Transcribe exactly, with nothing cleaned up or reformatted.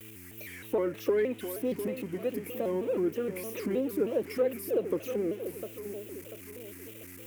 While trying to sneak into the Gothic town, a metallic stream attracts attention.